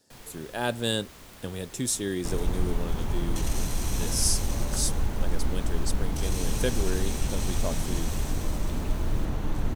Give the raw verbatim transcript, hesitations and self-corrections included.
through Advent, and we had two series that we knew we wanted to do this, I guess, winter, the spring, January, and February, because we talked through